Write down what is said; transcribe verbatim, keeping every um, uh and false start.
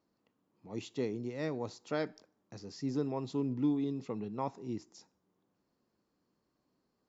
moisture in the air was trapped as a season monsoon blew in from the northeast